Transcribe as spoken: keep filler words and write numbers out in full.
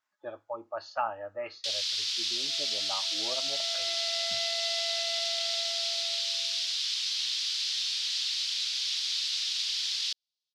per poi passare ad essere presidente della Warner Premium.